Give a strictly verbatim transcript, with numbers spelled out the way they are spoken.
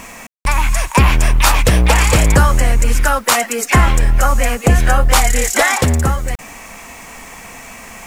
Go babies, go babies, go babies, go babies, go babies.